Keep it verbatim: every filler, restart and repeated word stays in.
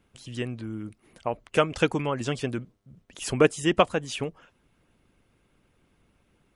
qui viennent de... Alors, quand même très commun, les gens qui viennent de... qui sont baptisés par tradition.